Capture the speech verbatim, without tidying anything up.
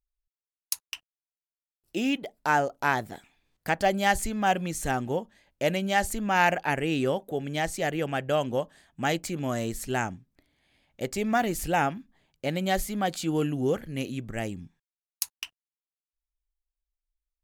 Eid al-Adha kata nyasi mar misango en nyasi mar ariyo kuom nyasi ariyo madongo ma itimo e Islam. E tim mar Islam, en nyasi machiwo luor ne Ibrahim.